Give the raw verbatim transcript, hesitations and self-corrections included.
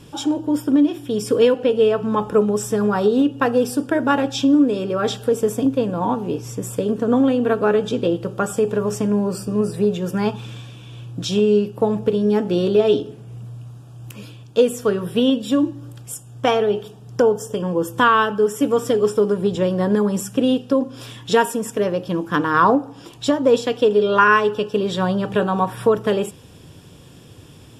Ótimo custo-benefício. Eu peguei uma promoção aí, paguei super baratinho nele. Eu acho que foi sessenta e nove, sessenta, eu não lembro agora direito. Eu passei pra você nos, nos vídeos, né, de comprinha dele aí. Esse foi o vídeo. Espero aí que todos tenham gostado. Se você gostou do vídeo e ainda não é inscrito, já se inscreve aqui no canal. Já deixa aquele like, aquele joinha pra dar uma fortalecida.